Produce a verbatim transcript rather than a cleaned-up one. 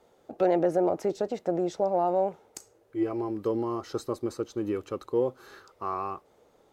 Úplne bez emócií. Čo ti vtedy išlo hlavou? Ja mám doma šestnásťmesačné dievčatko a